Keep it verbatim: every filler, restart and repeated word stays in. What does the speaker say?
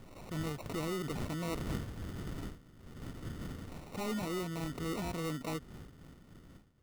en etsiä yhdessä merkit. Aina ilmaantui arjen tai